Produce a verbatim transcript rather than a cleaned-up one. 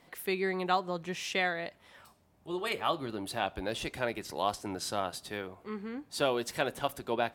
figuring it out, they'll just share it. Well, the way algorithms happen, that shit kind of gets lost in the sauce, too. Mm-hmm. So it's kind of tough to go back